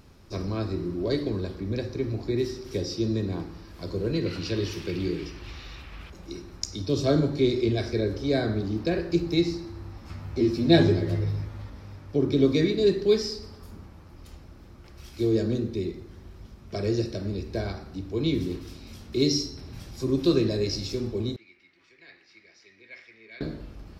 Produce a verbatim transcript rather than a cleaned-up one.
Armadas del Uruguay como las primeras tres mujeres que ascienden a, a coronel, oficiales superiores. Y, y todos sabemos que en la jerarquía militar este es el final de la carrera, porque lo que viene después, que obviamente para ellas también está disponible, es fruto de la decisión política e institucional, es decir, ascender a general